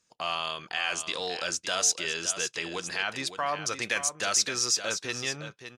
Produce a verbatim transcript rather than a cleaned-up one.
um, as the old as Dusk is, that they wouldn't have these problems. I think that's Dusk's opinion.